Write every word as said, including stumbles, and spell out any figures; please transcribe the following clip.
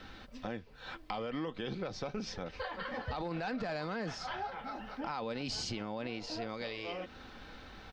Ay, a ver lo que es la salsa. Abundante además. Ah, buenísimo, buenísimo, qué bien.